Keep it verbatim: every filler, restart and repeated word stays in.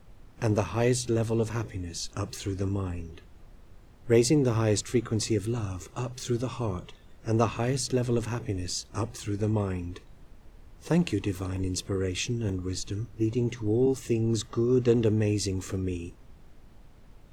and the highest level of happiness up through the mind, raising the highest frequency of love up through the heart, and the highest level of happiness up through the mind. Thank you, divine inspiration and wisdom, leading to all things good and amazing for me.